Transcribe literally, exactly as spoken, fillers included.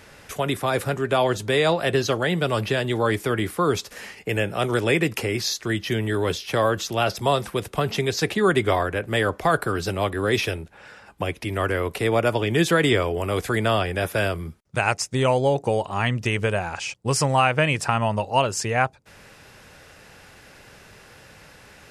two thousand five hundred dollars bail at his arraignment on January thirty-first. In an unrelated case, Street Junior was charged last month with punching a security guard at Mayor Parker's inauguration. Mike DiNardo, K Y W News Radio, one oh three point nine F M. That's the All Local. I'm David Ash. Listen live anytime on the Odyssey app.